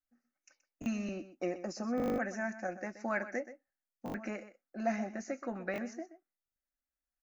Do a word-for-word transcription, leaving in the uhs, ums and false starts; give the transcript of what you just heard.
Y eh, eso me parece bastante fuerte porque la gente se convence